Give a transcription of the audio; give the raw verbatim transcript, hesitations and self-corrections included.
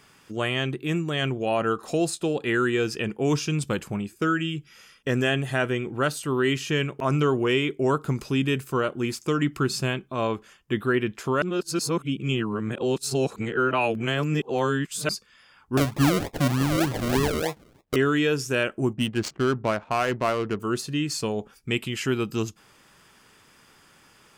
land, inland water, coastal areas, and oceans by twenty thirty, and then having restoration underway or completed for at least thirty percent of degraded terrain. Areas that would be disturbed by high biodiversity, so making sure that those